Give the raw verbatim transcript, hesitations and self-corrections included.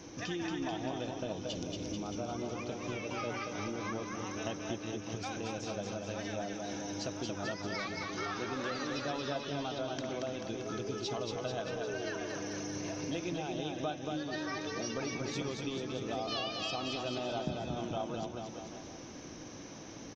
कि माहौल रहता है जी। माता रानी जब तक नहीं रहता है हम लोग बहुत हैप्पी थे, खुश थे, ऐसा लग रहा था कि यार सब कुछ हमारा पूरा। लेकिन जब विदा हो जाते हैं माता रानी थोड़ा दुख क्षण होता है। लेकिन हाँ एक बात भी बड़ी खुशी होती है जब शाम के समय रावण